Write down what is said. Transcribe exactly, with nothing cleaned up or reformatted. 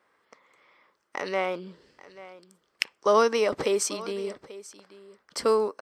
and then and then lower the opacity to